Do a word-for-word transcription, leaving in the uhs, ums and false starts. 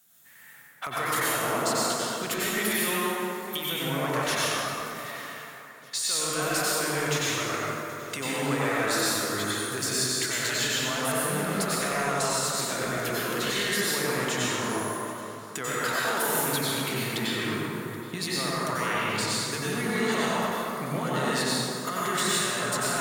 how great God was, which made me feel even more like a child. So that's the way I choose. The only way I was this is transition life. You know, it's like a house we got to make through. But here's the way I choose. There are a couple of things we can do using our brains that really help. One is understand